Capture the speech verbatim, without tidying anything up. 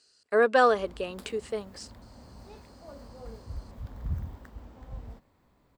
Arabella had gained two things.